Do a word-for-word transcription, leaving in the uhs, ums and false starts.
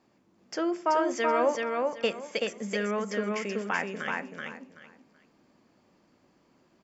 two four zero zero eight six zero two three five nine.